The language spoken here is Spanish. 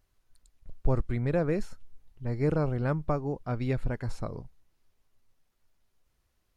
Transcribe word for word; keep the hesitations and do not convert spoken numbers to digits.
Por primera vez, la Guerra Relámpago había fracasado.